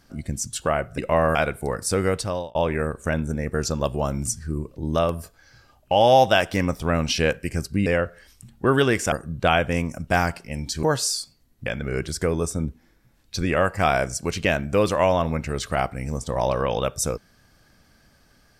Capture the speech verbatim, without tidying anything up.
you can subscribe. They are added for it. So go tell all your friends and neighbors and loved ones who love all that Game of Thrones shit, because we are we're really excited diving back into, of course, get in the mood. Just go listen to the archives, which again, those are all on Winter is Crafting. You can listen to all our old episodes.